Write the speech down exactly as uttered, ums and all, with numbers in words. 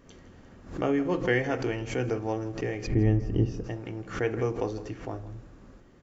but we work very hard to ensure the volunteer experience is an incredible positive one